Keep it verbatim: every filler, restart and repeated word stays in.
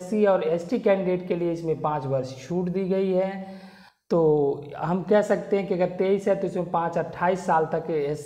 सी और S T candidate के लिए इसमें पाँच वर्ष छूट दी गई है। तो हम कह सकते हैं कि अगर तेईस है तो इसमें पाँच अट्ठाईस साल तक एस